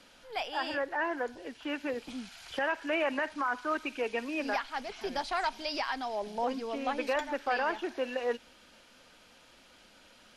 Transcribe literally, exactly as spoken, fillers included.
اهلا اهلا الشيف، شرف ليا ان اسمع صوتك يا جميله. يا حبيبتي ده شرف ليا انا والله والله بجد. فراشة ال